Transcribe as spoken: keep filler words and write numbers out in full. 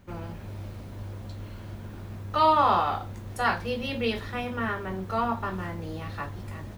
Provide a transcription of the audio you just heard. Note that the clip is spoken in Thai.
ก็จากที่พี่บรีฟให้มามันก็ประมาณนี้อะค่ะพี่กัน